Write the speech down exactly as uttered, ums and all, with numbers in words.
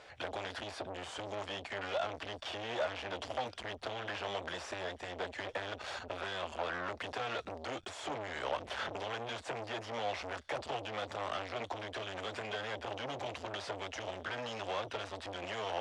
La conductrice du second véhicule impliqué, âgée de trente-huit ans, légèrement blessée, a été évacuée, elle, vers l'hôpital de Saumur. Dans la nuit de samedi à dimanche, vers quatre heures du matin, un jeune conducteur d'une vingtaine d'années a perdu le contrôle de sa voiture en pleine ligne droite à la sortie de Niort